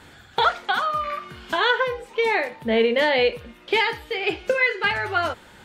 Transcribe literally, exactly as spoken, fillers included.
I'm scared. Nighty night. Can't see. Where's my remote?